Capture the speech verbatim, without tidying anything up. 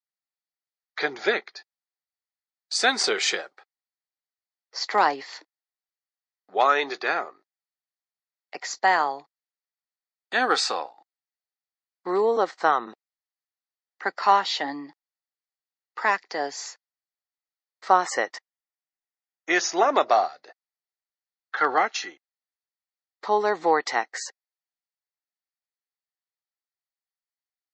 Convict. Censorship. Strife. Wind down. Expel. Aerosol. Rule of thumb. Precaution. Practice. Faucet. Islamabad. Karachi. Polar vortex.